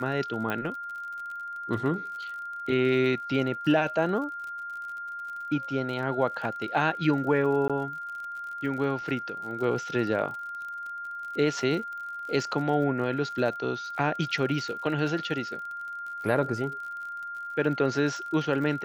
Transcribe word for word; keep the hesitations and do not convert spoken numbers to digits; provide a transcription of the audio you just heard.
de tu mano. Uh-huh. Eh, tiene plátano y tiene aguacate. Ah, y un huevo, y un huevo frito, un huevo estrellado. Ese es como uno de los platos. Ah, y chorizo. ¿Conoces el chorizo? Claro que sí. Pero entonces, usualmente